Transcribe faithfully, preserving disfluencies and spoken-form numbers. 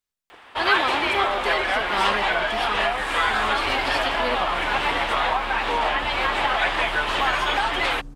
あ、でも安全点とかあれば私は教育してくれるかも。